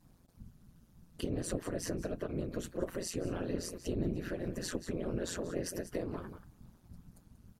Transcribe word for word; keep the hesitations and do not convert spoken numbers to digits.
Quienes ofrecen tratamientos profesionales tienen diferentes opiniones sobre este tema.